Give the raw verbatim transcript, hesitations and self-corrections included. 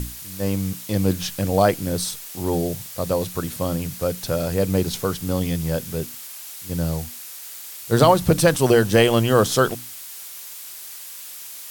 name, image, and likeness rule. Thought that was pretty funny, but uh, he hadn't made his first million yet. But, you know, there's always potential there, Jalen. You're a certain